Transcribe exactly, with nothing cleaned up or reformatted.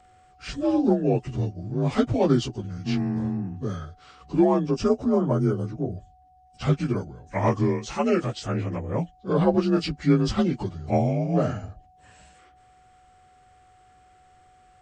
신호는 그런 것 같기도 하고 하이퍼가 돼 있었거든요, 이 친구가. 음. 네. 그동안 저 체력 훈련을 많이 해가지고 잘 뛰더라고요. 아, 그 산을 같이 다니셨나봐요? 네, 할아버지네 집 뒤에는 산이 있거든요. 아. 네.